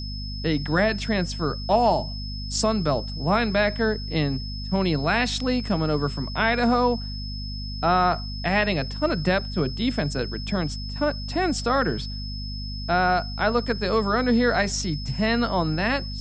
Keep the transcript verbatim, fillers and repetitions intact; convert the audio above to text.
a grad transfer all Sunbelt linebacker in Tony Lashley coming over from Idaho, uh, adding a ton of depth to a defense that returns t- ten starters. Uh, I look at the over-under here. I see ten on that.